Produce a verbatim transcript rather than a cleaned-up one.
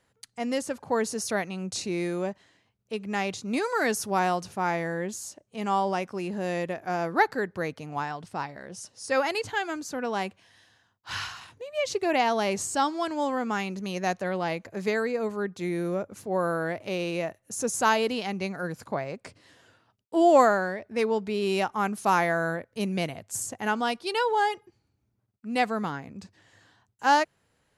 And this, of course, is threatening to ignite numerous wildfires, in all likelihood, uh, record-breaking wildfires. So anytime I'm sort of like, maybe I should go to L A, someone will remind me that they're like very overdue for a society-ending earthquake, or they will be on fire in minutes. And I'm like, you know what? Never mind. Uh,